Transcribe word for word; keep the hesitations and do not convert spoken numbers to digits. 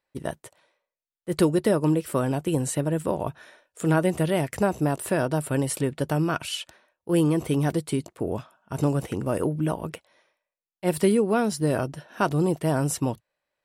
Det tog ett ögonblick för henne att inse vad det var, för hon hade inte räknat med att föda förrän i slutet av mars, och ingenting hade tytt på att någonting var i olag. Efter Johans död hade hon inte ens mått